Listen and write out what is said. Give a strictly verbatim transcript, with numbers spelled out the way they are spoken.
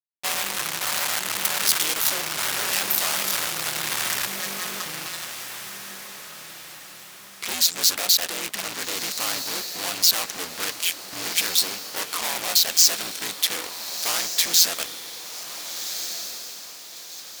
It's beautiful. I really have fun. Please visit us at eight eighty-five Route one South Woodbridge, New Jersey, or call us at seven three two, five two seven,